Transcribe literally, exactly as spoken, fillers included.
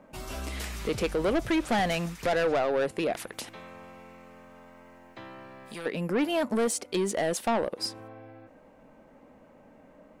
They take a little pre-planning, but are well worth the effort. Your ingredient list is as follows.